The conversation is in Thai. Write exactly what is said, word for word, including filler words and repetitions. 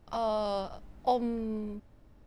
เอ่ออม